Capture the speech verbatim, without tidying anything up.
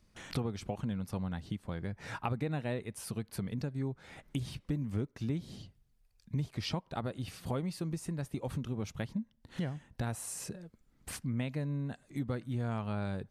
drüber gesprochen in unserer Monarchie-Folge. Aber generell jetzt zurück zum Interview. Ich bin wirklich nicht geschockt, aber ich freue mich so ein bisschen, dass die offen drüber sprechen. Ja. Dass Meghan über ihre